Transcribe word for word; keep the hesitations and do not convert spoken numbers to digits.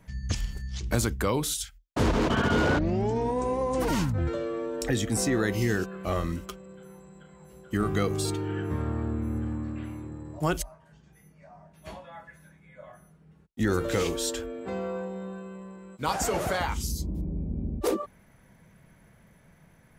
As a ghost? As you can see right here, um, you're a ghost. What? You're a ghost. Not so fast.